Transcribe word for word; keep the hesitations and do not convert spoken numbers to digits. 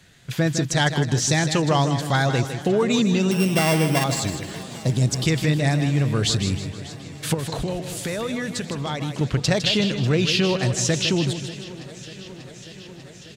Offensive tackle DeSanto Rollins filed a forty million dollars lawsuit against Kiffin and the university for, quote, failure to provide equal protection, racial, and sexual